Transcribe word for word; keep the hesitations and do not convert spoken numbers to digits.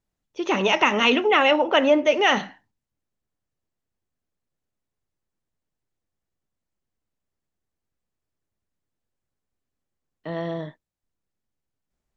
Chứ chẳng nhẽ cả ngày lúc nào em cũng cần yên tĩnh à? À,